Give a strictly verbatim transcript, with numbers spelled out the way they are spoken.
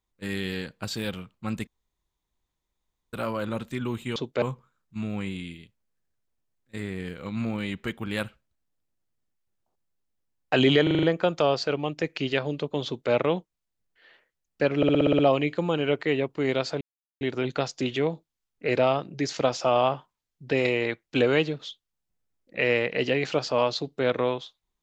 eh, hacer mantequilla. Traba el artilugio Súper. muy, eh, muy peculiar. A Lilia le encantaba hacer mantequilla junto con su perro, pero la la única manera que ella pudiera salir del castillo era disfrazada de plebeyos. Eh, ella disfrazaba a sus perros